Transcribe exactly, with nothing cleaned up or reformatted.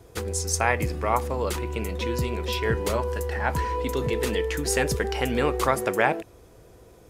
In society's brothel, a picking and choosing of shared wealth to tap, people giving their two cents for ten mil across the rap.